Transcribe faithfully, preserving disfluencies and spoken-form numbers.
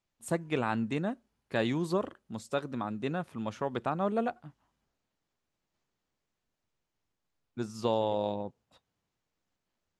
تسجل عندنا كيوزر مستخدم عندنا في المشروع بتاعنا ولا لا. بالظبط.